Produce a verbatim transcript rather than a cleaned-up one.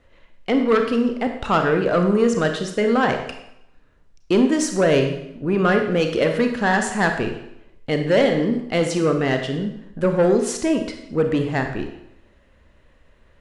and working at pottery only as much as they like. In this way, we might make every class happy, and then, as you imagine, the whole state would be happy.